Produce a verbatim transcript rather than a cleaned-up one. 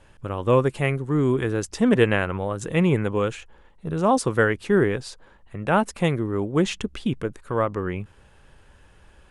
But although the kangaroo is as timid an animal as any in the bush, it is also very curious, and Dot's kangaroo wished to peep at the corroboree.